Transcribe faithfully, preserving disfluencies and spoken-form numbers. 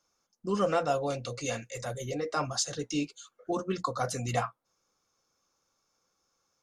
Lur ona dagoen tokian eta gehienetan baserritik hurbil kokatzen dira.